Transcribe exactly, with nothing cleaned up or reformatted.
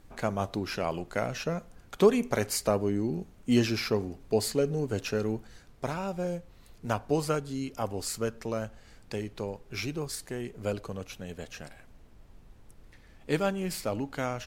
Matúša a Lukáša, ktorí predstavujú Ježišovu poslednú večeru práve na pozadí a vo svetle tejto židovskej veľkonočnej večere. Evanjelista Lukáš